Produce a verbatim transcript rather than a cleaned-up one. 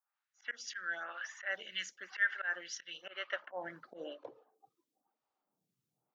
Cicero said in his preserved letters that he hated the foreign queen.